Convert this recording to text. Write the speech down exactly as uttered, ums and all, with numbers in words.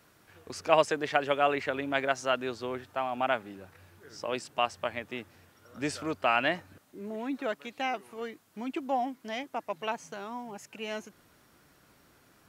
Os carroceiros deixaram de jogar lixo ali, mas graças a Deus hoje está uma maravilha. Só espaço para a gente desfrutar, né? Muito, aqui tá, foi muito bom, né, para a população, as crianças.